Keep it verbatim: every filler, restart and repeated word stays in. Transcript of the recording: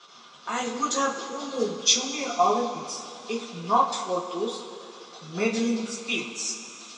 I would have uh, Junior Olympics if not for those medaling skills.